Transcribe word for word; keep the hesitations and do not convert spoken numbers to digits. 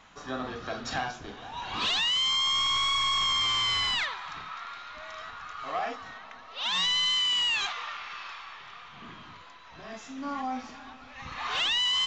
It's gonna be fantastic. Alright? That's nice.